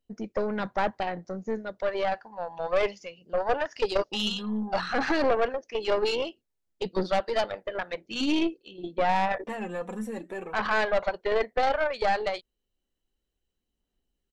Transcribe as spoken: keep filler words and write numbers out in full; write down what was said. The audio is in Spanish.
una pata, entonces no podía como moverse. Lo bueno es que yo vi, no. lo bueno es que yo vi y pues rápidamente la metí y ya. Claro, lo apartaste del perro. Ajá, lo aparté del perro y ya le